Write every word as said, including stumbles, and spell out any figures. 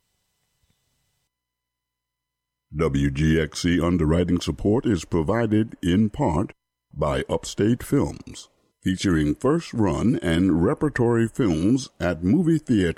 W G X C underwriting support is provided in part by Upstate Films, featuring first-run and repertory films at movie theaters.